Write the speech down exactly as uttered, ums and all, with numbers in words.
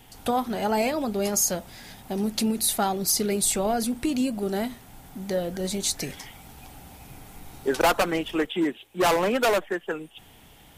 torna, ela é uma doença é, que muitos falam silenciosa, e o perigo, né, da, da gente ter. Exatamente, Letícia. E além dela ser